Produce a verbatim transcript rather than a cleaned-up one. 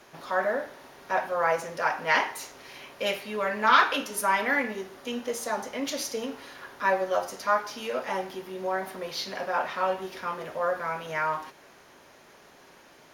carter at verizon dot net. If you are not a designer and you think this sounds interesting, I would love to talk to you and give you more information about how to become an Origami Owl.